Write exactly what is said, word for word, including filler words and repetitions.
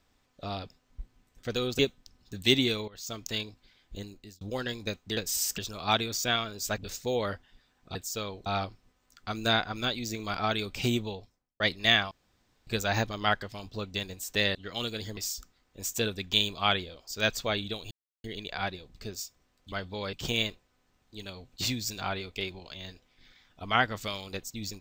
uh, for those that the video or something and is warning that there's, there's no audio sound, it's like before. Uh, so uh, I'm not I'm not using my audio cable right now because I have my microphone plugged in instead. You're only going to hear me instead of the game audio, so that's why you don't hear any audio, because my voice can't, you know, use an audio cable, and a microphone that's using